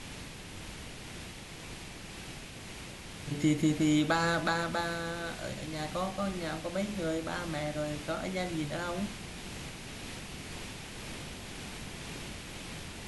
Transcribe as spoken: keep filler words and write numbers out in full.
thì thì thì ba ba ba ở nhà có có nhà có mấy người, ba mẹ rồi có anh em gì nữa không?